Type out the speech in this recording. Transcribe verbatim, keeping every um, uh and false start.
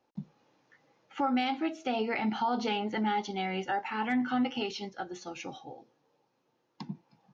For Manfred Steger and Paul Janes, imaginaries are patterned convocations of the social whole.